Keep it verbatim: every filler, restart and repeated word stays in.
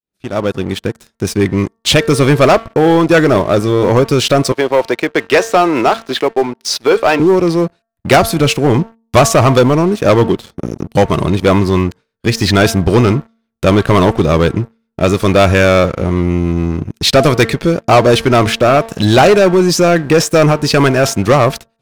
viel Arbeit drin gesteckt. Deswegen checkt das auf jeden Fall ab. Und ja genau, also heute stand es auf jeden Fall auf der Kippe. Gestern Nacht, ich glaube um zwölf, ein Uhr oder so, gab es wieder Strom. Wasser haben wir immer noch nicht, aber gut, braucht man auch nicht. Wir haben so einen richtig nicen Brunnen. Damit kann man auch gut arbeiten. Also von daher, ähm, ich stand auf der Kippe, aber ich bin am Start. Leider muss ich sagen, gestern hatte ich ja meinen ersten Draft.